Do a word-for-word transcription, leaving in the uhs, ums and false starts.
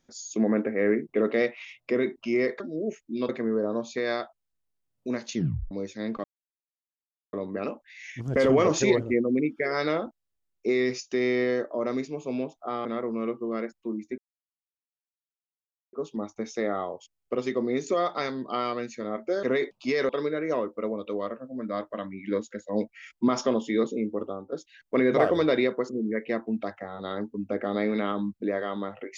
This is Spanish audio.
sumamente heavy. Creo que, que, que uf, no que mi verano sea una chimba, como dicen en Colombia, ¿no? Una Pero chimba, bueno, qué sí, bueno. aquí en Dominicana, este, ahora mismo somos a uno de los lugares turísticos más deseados. Pero si comienzo a, a, a mencionarte, cre- quiero terminaría hoy, pero bueno, te voy a recomendar para mí los que son más conocidos e importantes. Bueno, yo te Vale. recomendaría pues venir aquí a Punta Cana. En Punta Cana hay una amplia gama de